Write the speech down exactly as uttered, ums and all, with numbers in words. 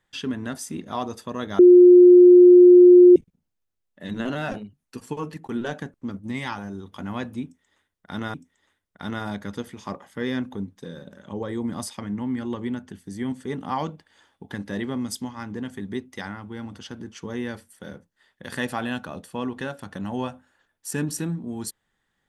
من نفسي اقعد اتفرج على ان انا مم. طفولتي كلها كانت مبنيه على القنوات دي. انا انا كطفل حرفيا كنت آه، هو يومي اصحى من النوم يلا بينا التلفزيون فين اقعد. وكان تقريبا مسموح عندنا في البيت، يعني انا ابويا متشدد شويه، في خايف علينا كاطفال وكده، فكان هو سمسم